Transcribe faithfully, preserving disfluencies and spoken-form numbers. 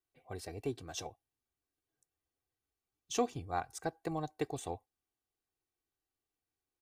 掘り下げていきましょう。商品は使ってもらってこそ